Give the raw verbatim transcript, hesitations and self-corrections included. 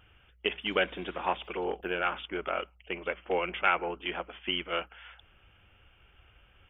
If you went into the hospital, did it ask you about things like foreign travel? Do you have a fever?